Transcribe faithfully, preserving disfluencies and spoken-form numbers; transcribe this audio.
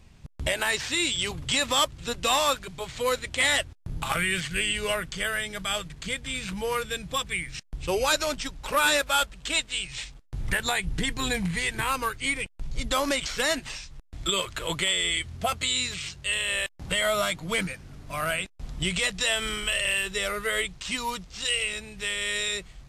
And I see you give up the dog before the cat. Obviously you are caring about kitties more than puppies. So why don't you cry about the kitties that like people in Vietnam are eating? It don't make sense. Look, okay, puppies, uh, they are like women, alright? You get them, uh, they are very cute and uh,